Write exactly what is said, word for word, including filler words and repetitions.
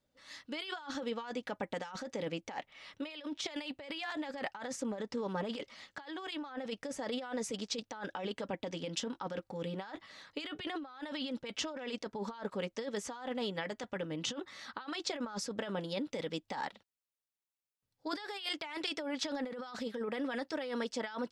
விரிவாக விவாதிக்கப்பட்டதாக தெரிவித்தார். மேலும் சென்னை பெரியார் நகர் அரசு மருத்துவமனையில் கல்லூரி மாணவிக்கு சரியான சிகிச்சை தான் அளிக்கப்பட்டது என்றும் அவர் கூறினார். இருப்பினும் மாணவியின் பெற்றோர் அளித்த புகார் குறித்து விசாரணை நடத்தப்படும் என்றும் அமைச்சர் மா சுப்பிரமணியன் தெரிவித்தார். உதகையில் டான்டி தொழிற்சங்க நிர்வாகிகளுடன் வனத்துறை அமைச்சர் ராம